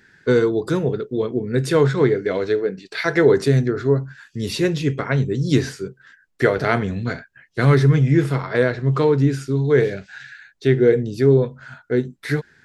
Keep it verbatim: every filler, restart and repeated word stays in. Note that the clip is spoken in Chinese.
呃，我跟我的我我们的教授也聊这个问题，他给我建议就是说，你先去把你的意思表达明白，然后什么语法呀，什么高级词汇呀，这个你就呃之后。